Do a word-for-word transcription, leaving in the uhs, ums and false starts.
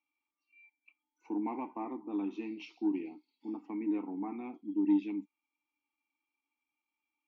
Formava part de la gens Cúria, una família romana d'origen.